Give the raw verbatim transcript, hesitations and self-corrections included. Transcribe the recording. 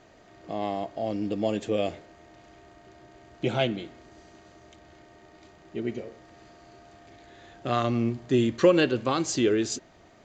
uh, on the monitor behind me. Here we go. Um, the ProNet Advanced series